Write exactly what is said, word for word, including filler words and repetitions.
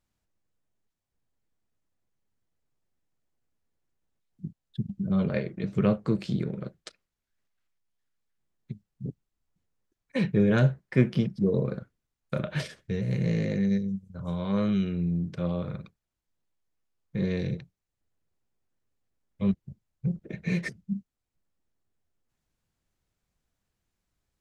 ならないね。ブラック企業だった。ブラック企業だったら、えー、なんだ、えー、なん